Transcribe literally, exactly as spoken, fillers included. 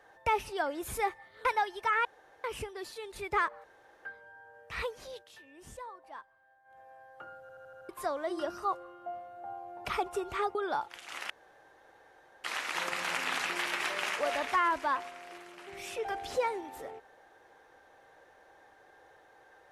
但是有一次看到一个阿姨大声地训斥他，他一直笑着。走了以后，看见他哭了。我的爸爸是个骗子。